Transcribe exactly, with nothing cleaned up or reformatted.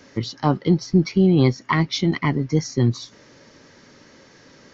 of instantaneous action at a distance.